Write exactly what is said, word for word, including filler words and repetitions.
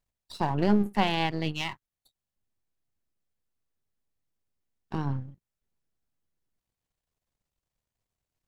ขอเรื่องแฟนอะไรเงี้ยอ่า